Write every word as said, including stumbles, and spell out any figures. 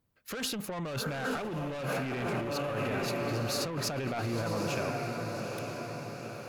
First and foremost, Matt, I would love for you to introduce our guest because I'm so excited about who you have on the show.